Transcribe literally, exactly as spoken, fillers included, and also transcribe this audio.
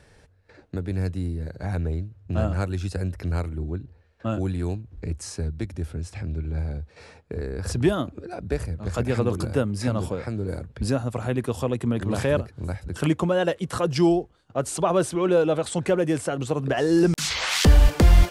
ما بين هذه عامين من آه. النهار اللي جيت عندك النهار الاول آه. واليوم اتس بيج ديفرنس الحمد لله. سي بيان لا بخير القضيه غادي لقدام مزيان اخويا الحمد لله يا ربي مزيان. حنا فرحانين لك اخويا الله يكمل لك بالخير. خليكم معنا على ايت راديو هذا الصباح باش تسمعوا لا فيرسون كامله ديال الساعه باش معلم